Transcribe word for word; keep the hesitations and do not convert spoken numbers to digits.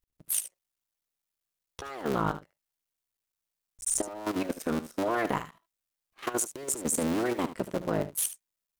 Dialogue. So you're from Florida. How's business in your neck of the woods?